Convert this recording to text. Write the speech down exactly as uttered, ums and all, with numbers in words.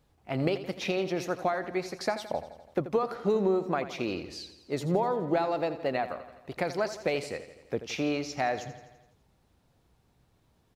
and make the changes required to be successful. The book, Who Moved My Cheese, is more relevant than ever because, let's face it, the cheese has